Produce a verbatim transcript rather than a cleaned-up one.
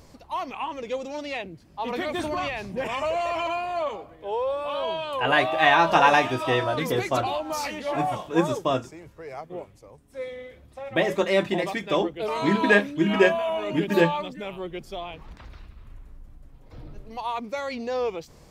I'm, I'm going to go with the one on the end. I'm going to go with the one on the end. Oh! Oh! I like, hey, I thought I like this game, man. This game's fun. Oh my God. This is, this is fun. Seems pretty happy with himself. Bane's got A M P next week, though. We'll be there. We'll be there. We'll be there. That's never a good sign. I'm very nervous.